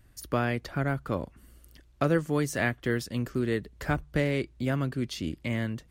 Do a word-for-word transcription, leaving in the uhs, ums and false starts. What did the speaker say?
by Tarako. Other voice actors included Kappei Yamaguchi and